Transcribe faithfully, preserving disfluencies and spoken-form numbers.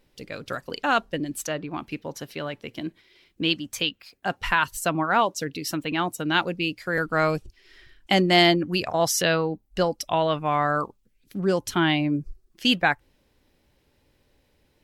to go directly up. And instead, you want people to feel like they can maybe take a path somewhere else or do something else. And that would be career growth. And then we also built all of our real-time feedback